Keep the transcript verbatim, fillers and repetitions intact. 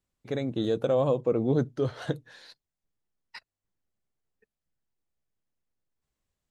Creen que yo trabajo por gusto.